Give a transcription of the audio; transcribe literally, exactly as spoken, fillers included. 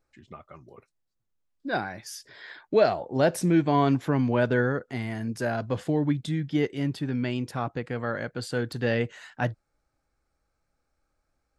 Just knock on wood. Nice. Well, let's move on from weather. And uh, before we do get into the main topic of our episode today, I